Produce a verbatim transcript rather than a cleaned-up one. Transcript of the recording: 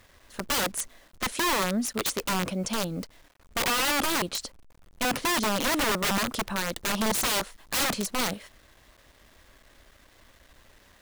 For buds, the fumes, which the inn contained, were all engaged, including either a room occupied by himself and his wife.